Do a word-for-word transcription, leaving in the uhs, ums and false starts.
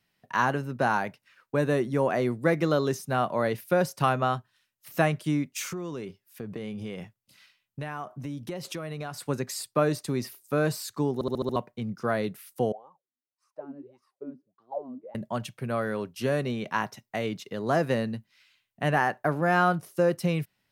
out of the bag. Whether you're a regular listener or a first-timer, thank you truly for being here. Now, the guest joining us was exposed to his first school up in grade four, started his first blog and entrepreneurial journey at age eleven, and at around thirteen,